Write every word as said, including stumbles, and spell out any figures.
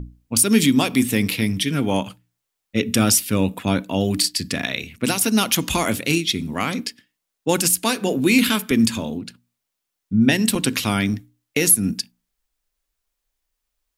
Well, some of you might be thinking, do you know what? It does feel quite old today. But that's a natural part of aging, right? Well, despite what we have been told, mental decline isn't.